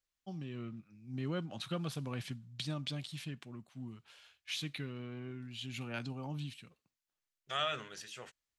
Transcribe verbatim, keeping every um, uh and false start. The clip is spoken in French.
Mais, euh, mais ouais, en tout cas, moi, ça m'aurait fait bien, bien kiffer pour le coup. Euh, je sais que j'ai- j'aurais adoré en vivre, tu vois. Ah ouais, non, mais c'est sûr.